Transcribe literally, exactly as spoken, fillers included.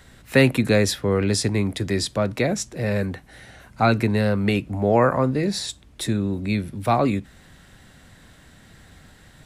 Thank you guys for listening to this podcast, and I'm gonna make more on this to give value